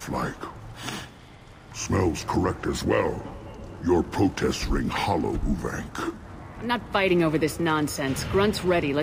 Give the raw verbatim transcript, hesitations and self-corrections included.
Like, smells correct as well. Your protests ring hollow, Uvank. I'm not fighting over this nonsense. Grunt's ready. Let's